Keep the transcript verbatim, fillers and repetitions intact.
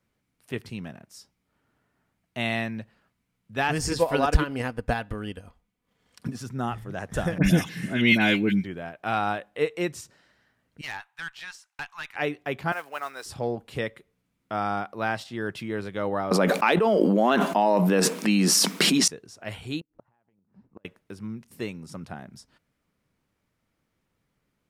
fifteen minutes. And that's this is for the time you have the bad burrito. This is not for that time. No. I mean, I wouldn't do that. Uh, it, it's, yeah, they're just like, I, I kind of went on this whole kick uh, last year or two years ago where I was like, I don't want all of this, these pieces. I hate having like things sometimes.